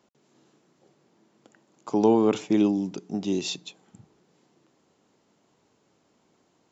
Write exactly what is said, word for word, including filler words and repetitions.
кловерфилд десять